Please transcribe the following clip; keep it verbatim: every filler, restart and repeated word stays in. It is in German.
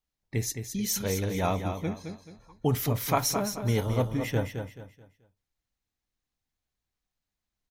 des Israel-Jahrbuches und Verfasser mehrerer Bücher.